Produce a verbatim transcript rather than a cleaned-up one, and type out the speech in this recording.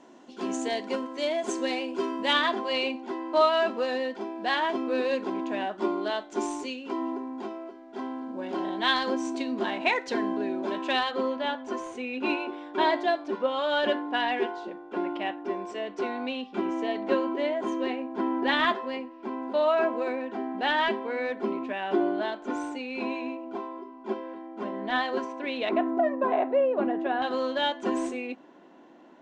He said, go this way, that way, forward, backward, we travel out to sea. When I was two, my hair turned blue when I traveled out to sea. I jumped aboard a pirate ship and the captain said to me, he said, go this way, that way, forward, backward, when you travel out to sea. When I was three, I got stung by a bee when I traveled out to sea.